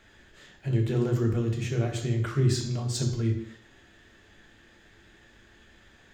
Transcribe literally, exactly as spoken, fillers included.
And your deliverability should actually increase and not simply